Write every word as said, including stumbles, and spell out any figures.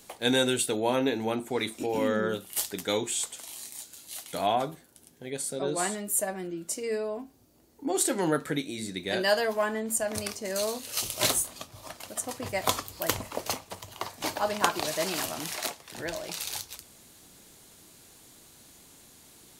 And then there's the one in one forty-four, the ghost dog, I guess that a is. A one in seventy-two. Most of them are pretty easy to get. Another one in seventy-two. Let's, let's hope we get, like, I'll be happy with any of them, really.